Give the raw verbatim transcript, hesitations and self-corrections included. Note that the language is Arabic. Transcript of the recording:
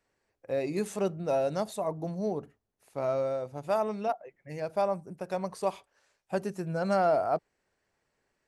آه، يفرض ن- نفسه على الجمهور. ف... ففعلا لا، يعني هي فعلا انت كلامك صح. حتة ان انا